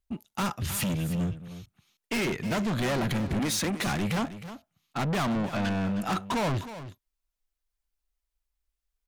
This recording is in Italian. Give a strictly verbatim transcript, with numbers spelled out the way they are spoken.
a film. E dato che è la campionessa in carica, abbiamo eh, accolto